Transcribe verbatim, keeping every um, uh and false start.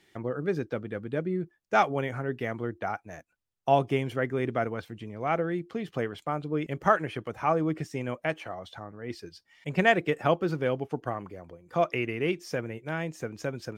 Gambler or visit w w w dot one eight hundred gambler dot net. All games regulated by the West Virginia Lottery. Please play responsibly in partnership with Hollywood Casino at Charlestown Races. In Connecticut, help is available for prom gambling. Call eight eight eight, seven eight nine, seven seven seven